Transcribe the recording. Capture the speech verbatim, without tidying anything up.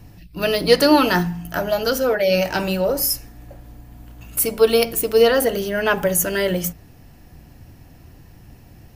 Bueno, yo tengo una, hablando sobre amigos. Si, puli- si pudieras elegir una persona de la historia.